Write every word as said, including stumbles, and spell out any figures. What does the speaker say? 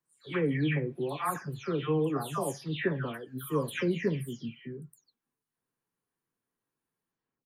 位于美国阿肯色州兰道夫县的一个非建制地区。